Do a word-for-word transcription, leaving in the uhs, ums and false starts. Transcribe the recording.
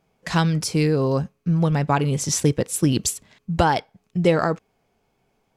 come to when my body needs to sleep, it sleeps. But there are